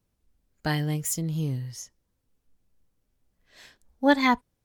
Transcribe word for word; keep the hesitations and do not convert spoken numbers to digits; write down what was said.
by Langston Hughes. What happened?